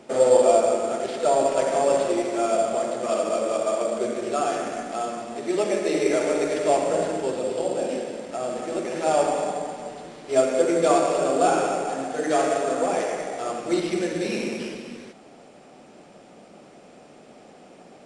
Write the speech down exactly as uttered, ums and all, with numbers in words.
So, uh, Gestalt psychology uh, points about a, a, a good design. Um, if you look at the uh, one of the Gestalt principles of wholeness, um, if you look at how you have thirty dots on the left and thirty dots on the right, um, we human beings